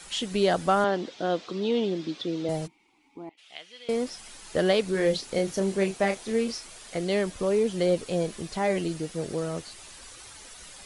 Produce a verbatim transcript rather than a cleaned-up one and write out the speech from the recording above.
should be a bond of communion between them. As it is, the laborers in some great factories and their employers live in entirely different worlds.